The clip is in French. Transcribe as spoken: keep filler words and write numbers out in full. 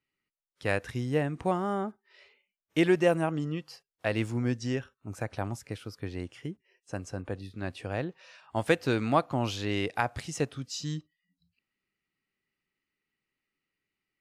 Quatrième point. Et le dernière minute, allez-vous me dire, donc ça clairement c'est quelque chose que j'ai écrit, ça ne sonne pas du tout naturel. En fait, euh, moi quand j'ai appris cet outil,